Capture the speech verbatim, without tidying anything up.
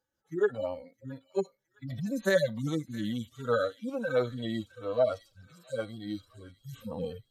Twitter though, I mean, look, it didn't say I wasn't going to use Twitter, even that I was going to use Twitter less. It didn't say I was going to use Twitter differently.